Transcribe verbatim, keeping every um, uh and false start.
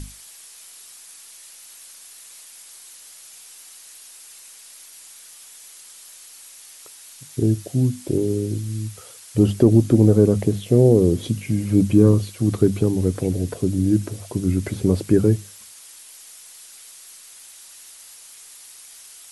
Écoute, euh, ben, je te retournerai la question. Euh, si tu veux bien, si tu voudrais bien me répondre en premier pour que je puisse m'inspirer.